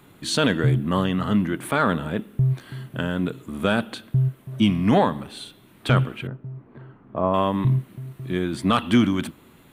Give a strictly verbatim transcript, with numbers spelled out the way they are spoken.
centigrade, nine hundred Fahrenheit, and that enormous temperature um, is not due to its